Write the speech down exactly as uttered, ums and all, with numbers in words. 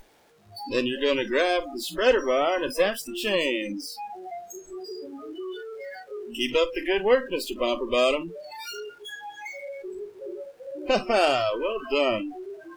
Then you're going to grab the spreader bar and attach the chains. Keep up the good work, Mister Bomper Bottom. Haha, well done.